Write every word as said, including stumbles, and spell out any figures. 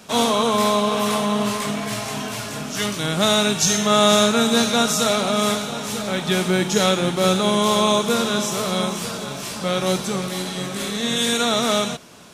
جون هرچی مرد قسم اگه به کربلا برسم براتون میمیرم.